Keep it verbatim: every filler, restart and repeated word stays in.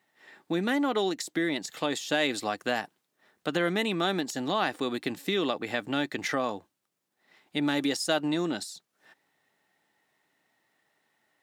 We may not all experience close shaves like that, but there are many moments in life where we can feel like we have no control. It may be a sudden illness,